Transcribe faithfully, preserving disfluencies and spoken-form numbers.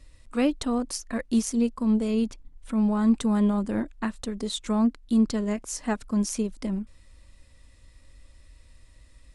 Great thoughts are easily conveyed from one to another after the strong intellects have conceived them.